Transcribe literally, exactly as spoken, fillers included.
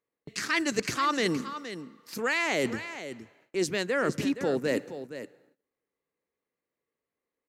kind of the common, the common thread, thread is, man, there are people that, people that